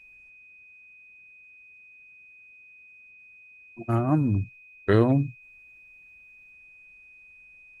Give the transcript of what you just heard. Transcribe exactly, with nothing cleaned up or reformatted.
Não, eu